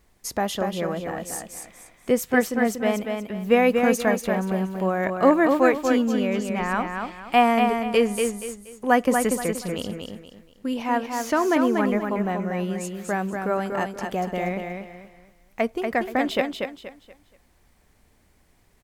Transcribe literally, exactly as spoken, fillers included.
special, special here with here us. us. This person, this person has been, has been very, very close to our family, family for, for over fourteen, fourteen years, years now, now and, and is, is like a like sister, sister to, me. to me. We have, we have so, many so many wonderful, wonderful memories, memories from, from growing, growing up, up together. together. I think I our think friendship, our friendship